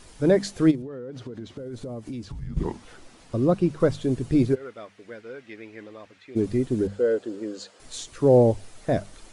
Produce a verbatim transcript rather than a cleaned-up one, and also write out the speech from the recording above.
The next three words were disposed of easily enough. A lucky question to Peter about the weather, giving him an opportunity to refer to his straw hat.